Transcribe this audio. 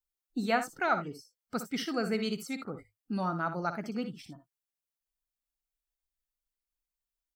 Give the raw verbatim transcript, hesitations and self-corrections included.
«Я справлюсь», — поспешила заверить свекровь, но она была категорична.